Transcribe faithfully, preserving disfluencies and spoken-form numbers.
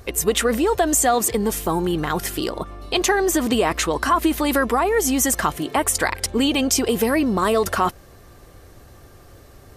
which reveal themselves in the foamy mouthfeel. In terms of the actual coffee flavor, Breyers uses coffee extract, leading to a very mild coffee